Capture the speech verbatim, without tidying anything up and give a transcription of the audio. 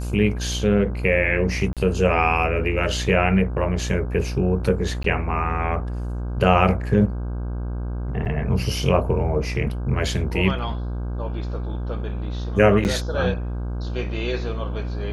Netflix che è uscita già da diversi anni, però mi è sempre piaciuta, che si chiama Dark. Eh, non so se la conosci, mai Come sentita? no? L'ho vista tutta, bellissima. Già Dovrebbe vista? essere svedese o norvegese.